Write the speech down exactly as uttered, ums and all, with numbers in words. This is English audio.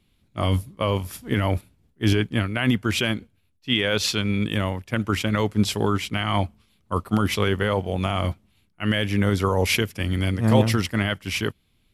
of, of, you know, is it, you know, ninety percent T S and, you know, ten percent open source now or commercially available now? I imagine those are all shifting, and then the yeah, culture is going to have to shift.